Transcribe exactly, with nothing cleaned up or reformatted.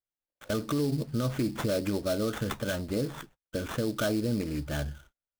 El club no fitxa jugadors estrangers pel seu caire militar.